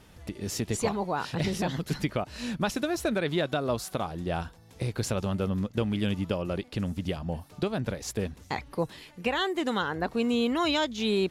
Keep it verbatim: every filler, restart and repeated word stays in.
Siete qua. Siamo qua. Eh, siamo tutti qua. Ma se doveste andare via dall'Australia, e questa è la domanda da un milione di dollari che non vi diamo, dove andreste? Ecco, grande domanda. Quindi noi oggi